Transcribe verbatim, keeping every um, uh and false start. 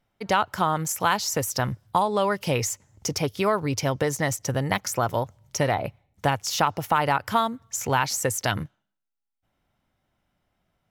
dot com slash system, all lowercase, to take your retail business to the next level today. That's shopify dot com slash system.